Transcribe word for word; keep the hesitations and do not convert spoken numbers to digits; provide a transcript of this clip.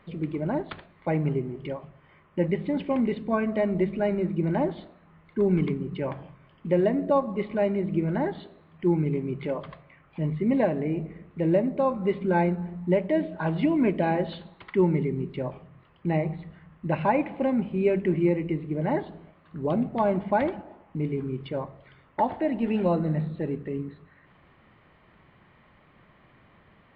to be given as five millimeter. The distance from this point and this line is given as two millimeter. The length of this line is given as two millimeter. Then similarly, the length of this line, let us assume it as two millimeter. Next, the height from here to here, it is given as one point five millimeter. After giving all the necessary things,